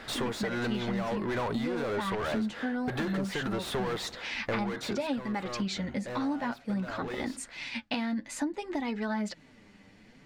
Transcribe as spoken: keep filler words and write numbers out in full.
source. That doesn't mean we all we don't use other sources. We do consider the source in which it's coming from. And today, the meditation is all about feeling confidence. And something that I realized